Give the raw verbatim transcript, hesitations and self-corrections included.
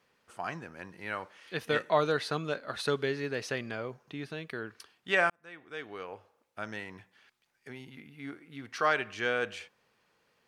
find them. And, you know, if there it, are there some that are so busy they say no, do you think? Or yeah, they they will. I mean, I mean you you, you try to judge